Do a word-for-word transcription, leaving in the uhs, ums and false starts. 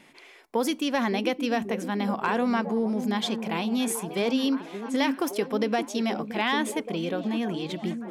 pozitívach a negatívach tzv. Aromaboomu v našej krajine si verím, s ľahkosťou podebatíme o kráse prírodnej liečby.